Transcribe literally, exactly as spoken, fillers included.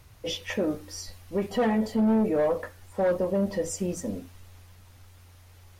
British troops returned to New York for the winter season.